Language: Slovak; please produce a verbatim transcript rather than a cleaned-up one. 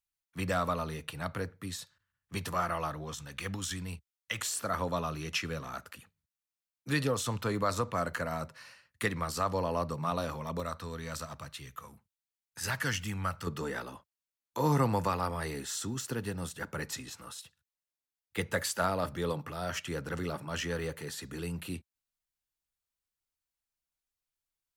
Vydávala lieky na predpis, vytvárala rôzne gebuziny, extrahovala liečivé látky. Videl som to iba zo párkrát, keď ma zavolala do malého laboratória za apatiekou. Za každým ma to dojalo. Ohromovala ma jej sústredenosť a precíznosť. Keď tak stála v bielom plášti a drvila v mažiari akési bylinky,